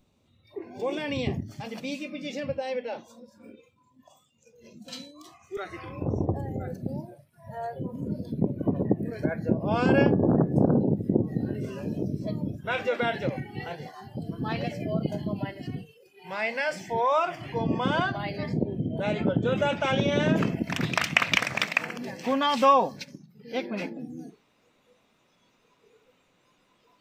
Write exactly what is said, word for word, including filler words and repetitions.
बोलना नहीं है। हाँ जी, बी की पोजीशन बताएं बेटा। बैठ जाओ और बैठ जाओ बैठ जाओ। हाँ जी, minus four comma minus two minus four comma minus two. Very good, जोरदार तालियां। गुना दो, एक मिनट